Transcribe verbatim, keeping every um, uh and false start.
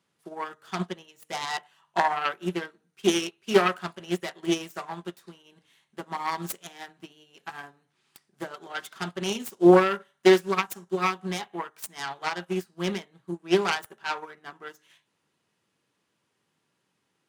for companies that are either P R companies that liaison between the moms and the um, the large companies, or there's lots of blog networks now. A lot of these women who realize the power in numbers